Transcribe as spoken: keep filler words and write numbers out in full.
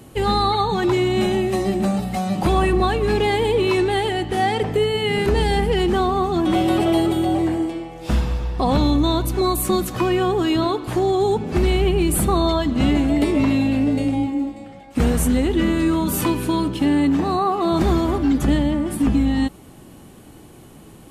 Yani koyma yüreğime derdime nane, ağlatma Sıtkı'yı Yakup misali, gözleri Yusuf'u Kenan